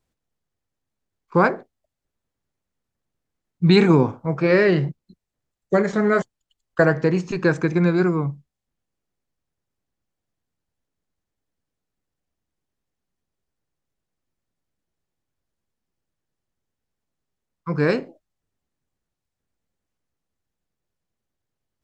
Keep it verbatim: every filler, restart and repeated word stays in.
¿Cuál? Virgo, ok. ¿Cuáles son las características que tiene Virgo? Ok,